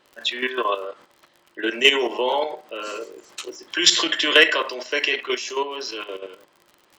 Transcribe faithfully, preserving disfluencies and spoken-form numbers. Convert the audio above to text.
le nez au vent. Euh, c'est plus structuré quand on fait quelque chose. Euh,